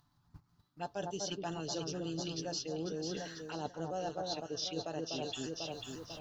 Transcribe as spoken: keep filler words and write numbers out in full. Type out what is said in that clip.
Va participar en els Jocs Olímpics de Seül a la prova de persecució per equips.